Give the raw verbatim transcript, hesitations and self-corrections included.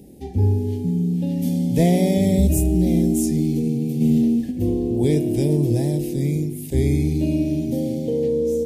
That's Nancy with the laughing face.